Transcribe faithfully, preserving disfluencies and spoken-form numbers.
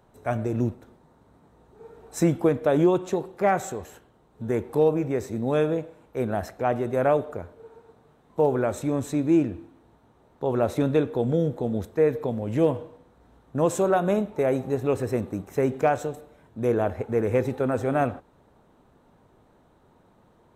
están de luto. cincuenta y ocho casos de COVID diecinueve en las calles de Arauca. Población civil, población del común, como usted, como yo. No solamente hay de los sesenta y seis casos del, del Ejército Nacional.